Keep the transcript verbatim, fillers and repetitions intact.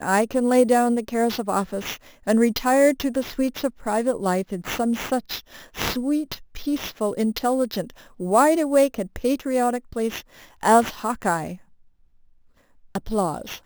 I can lay down the cares of office and retire to the sweets of private life in some such sweet, peaceful, intelligent, wide-awake, and patriotic place as Hawkeye. Applause.